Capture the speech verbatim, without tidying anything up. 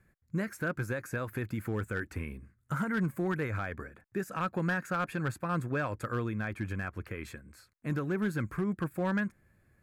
Next up is X L fifty-four thirteen, a one hundred four day hybrid. This Aquamax option responds well to early nitrogen applications and delivers improved performance